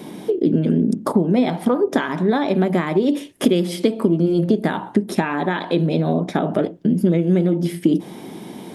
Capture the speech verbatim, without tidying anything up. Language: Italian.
come affrontarla e magari crescere con un'identità più chiara e meno, trauma- meno difficile.